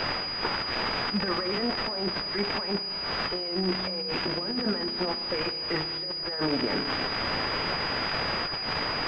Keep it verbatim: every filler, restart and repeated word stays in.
The Raven points, three points in a one-dimensional space is just their median.